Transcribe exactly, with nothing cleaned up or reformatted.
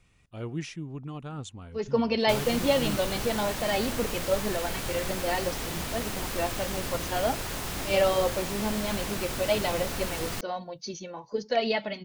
Pues como que la licencia de Indonesia no va a estar ahí porque todos se lo van a querer vender a los turistas y como que va a estar muy forzado. Pero pues esa niña me dijo que fuera y la verdad es que me gustó muchísimo. Justo ahí aprendí